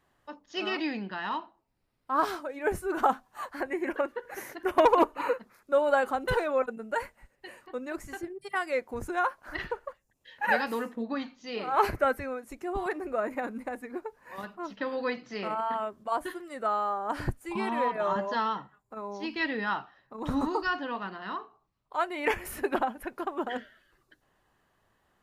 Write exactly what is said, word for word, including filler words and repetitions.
어, 어? 찌개류인가요? 아, 이럴 수가. 아니, 이런. 너무, 너무 날 관통해버렸는데? 언니 혹시 심리학의 고수야? 내가 너를 보고 있지. 아, 나 지금 지켜보고 있는 거 아니야, 언니가 지금? 어, 지켜보고 있지. 아, 맞습니다. 어, 찌개류예요. 맞아. 어, 찌개류야. 어. 두부가 들어가나요? 아니, 이럴 수가. 잠깐만.